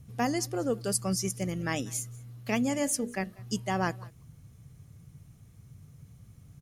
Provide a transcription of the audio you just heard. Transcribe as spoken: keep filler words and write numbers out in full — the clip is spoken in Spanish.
Sus principales productos consisten en maíz, caña de azúcar y tabaco.